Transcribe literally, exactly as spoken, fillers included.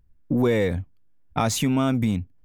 well as human being.